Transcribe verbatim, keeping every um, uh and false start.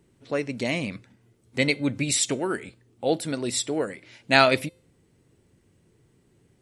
play the game, then it would be story. Ultimately story. Now, if you